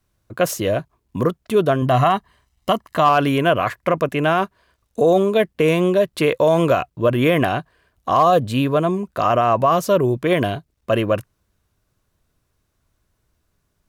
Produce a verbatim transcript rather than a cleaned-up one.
कस्य मृत्युदण्डः तत्कालीनराष्ट्रपतिना Ong Teng Cheong वर्येण आजीवनं कारावासरूपेण परिवर्तितः।